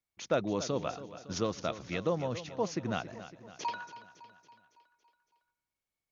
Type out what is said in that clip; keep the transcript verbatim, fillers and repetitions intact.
Poczta głosowa. Zostaw wiadomość po sygnale.